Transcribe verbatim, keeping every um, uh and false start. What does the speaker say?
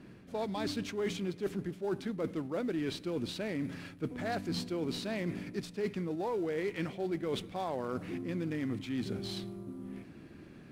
thought my situation is different before too, but the remedy is still the same. The path is still the same. It's taking the low way in Holy Ghost power in the name of Jesus.